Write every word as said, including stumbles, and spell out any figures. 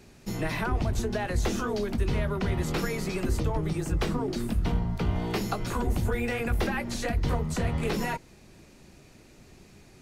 Now how much of that is true if the narrator's crazy and the story isn't proof? A proofread ain't a fact check, protect your neck.